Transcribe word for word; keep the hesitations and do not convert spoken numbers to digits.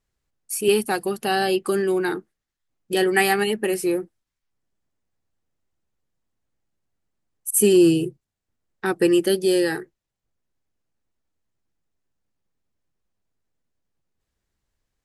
Sí, está acostada ahí con Luna. Ya Luna ya me despreció. Sí, apenitas llega.